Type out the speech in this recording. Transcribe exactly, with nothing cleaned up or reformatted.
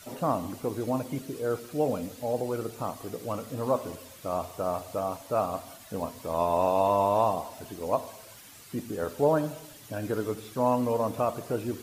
tongue because we want to keep the air flowing all the way to the top. We don't want it interrupted. Da, da, da, da. We want da as you go up. Keep the air flowing and get a good strong note on top because you've